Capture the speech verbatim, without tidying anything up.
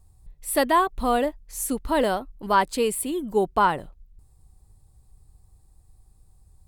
सदा फळ सुफळ वाचेसी गोपाळ।